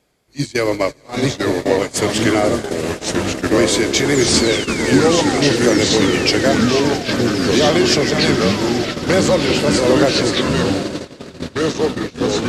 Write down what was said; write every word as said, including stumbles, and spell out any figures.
izjavama ovaj srpski narod, koji se, čini mi se, i ovog trenutka ne boji ničega. Ja lično želim, bez obzira šta se događa, bez obzira šta se